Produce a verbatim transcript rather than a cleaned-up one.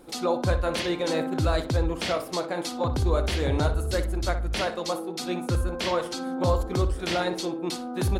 Flow-Patterns regeln, ey, vielleicht, wenn du schaffst, mal keinen Sport zu erzählen. Hattest sechzehn Takte Zeit, doch was du bringst, ist enttäuscht. Nur ausgelutschte Lines und ein Diss mit